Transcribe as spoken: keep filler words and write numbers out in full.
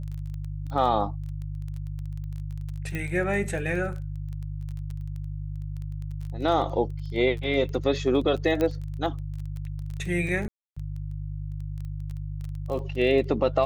हाँ। ठीक है भाई, चलेगा। है ना। ओके, तो फिर शुरू करते हैं फिर ना। ठीक है। ओके, तो बताओ।